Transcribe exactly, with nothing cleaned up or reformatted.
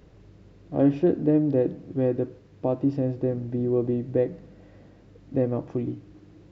I assured them that where the party sends them we will be back them up fully